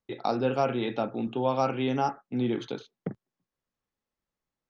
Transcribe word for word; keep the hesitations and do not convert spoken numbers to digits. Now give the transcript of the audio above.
aldergarri eta puntuagarriena, nire ustez.